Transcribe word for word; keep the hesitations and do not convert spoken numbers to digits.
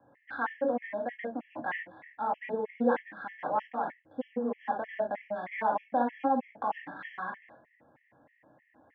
ค่ะคือตรงนี้เป็นเรื่องของการเอ่อดูหลังนะคะแต่ว่าก่อนที่ลูกค้าจะเดินไปทำงานเราจะเข้าก่อนนะคะ